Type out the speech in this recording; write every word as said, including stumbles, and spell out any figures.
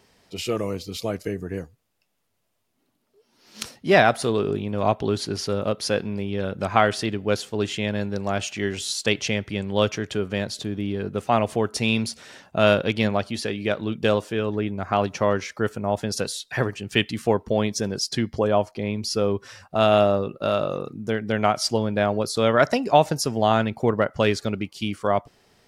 DeSoto is the slight favorite here. Yeah, absolutely. You know, Opelousas uh, upsetting the uh, the higher seeded West Feliciana and then last year's state champion Lutcher to advance to the uh, the Final Four teams. Uh, again, like you said, you got Luke Delafield leading a highly charged Griffin offense that's averaging fifty-four points in its two playoff games. So uh, uh, they're they're not slowing down whatsoever. I think offensive line and quarterback play is going to be key for Opelousas